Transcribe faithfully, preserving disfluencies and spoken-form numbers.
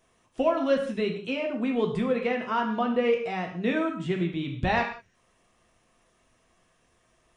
for listening in. We will do it again on Monday at noon. Jimmy B back